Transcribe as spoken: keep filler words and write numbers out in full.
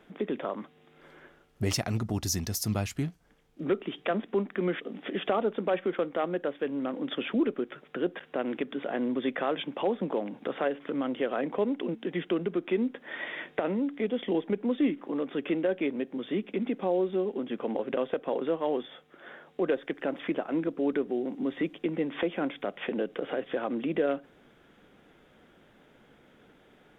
entwickelt haben. Welche Angebote sind das zum Beispiel? Wirklich ganz bunt gemischt. Ich starte zum Beispiel schon damit, dass wenn man unsere Schule betritt, dann gibt es einen musikalischen Pausengong. Das heißt, wenn man hier reinkommt und die Stunde beginnt, dann geht es los mit Musik. Und unsere Kinder gehen mit Musik in die Pause und sie kommen auch wieder aus der Pause raus. Oder es gibt ganz viele Angebote, wo Musik in den Fächern stattfindet. Das heißt, wir haben Lieder